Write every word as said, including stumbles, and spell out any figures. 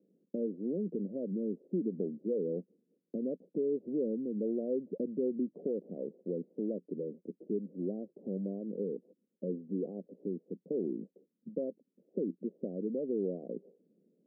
As Lincoln had no suitable jail, an upstairs room in the large adobe courthouse was selected as the kid's last home on Earth, as the officers supposed, but fate decided otherwise.